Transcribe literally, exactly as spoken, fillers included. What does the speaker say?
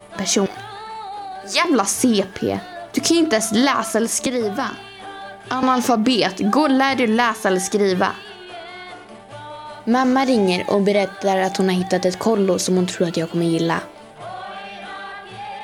person. Jävla C P. Du kan inte ens läsa eller skriva. Analfabet, gå och lär dig läsa eller skriva. Mamma ringer och berättar att hon har hittat ett kollo som hon tror att jag kommer gilla.